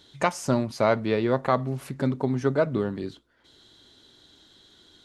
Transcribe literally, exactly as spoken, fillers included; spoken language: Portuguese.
indicação, sabe? Aí eu acabo ficando como jogador mesmo.